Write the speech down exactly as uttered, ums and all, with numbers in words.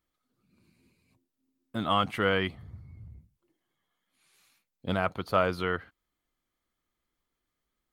an entree, an appetizer,